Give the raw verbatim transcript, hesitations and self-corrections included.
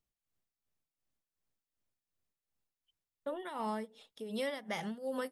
Đúng rồi, kiểu như là bạn mua mấy